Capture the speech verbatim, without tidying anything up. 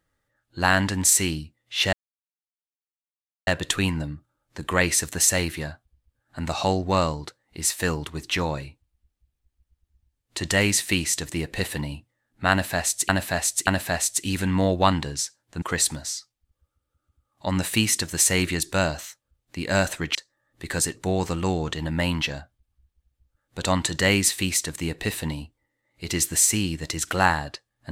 Land and sea share between them the grace of the Saviour, and the whole world is filled with joy. Today's feast of the Epiphany manifests, manifests, manifests even more wonders than Christmas. On the feast of the Saviour's birth, the earth rejoiced because it bore the Lord in a manger. But on today's feast of the Epiphany, it is the sea that is glad